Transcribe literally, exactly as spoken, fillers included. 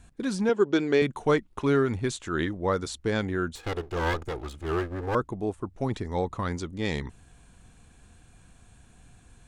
It has never been made quite clear in history why the Spaniards had a dog that was very remarkable for pointing all kinds of game.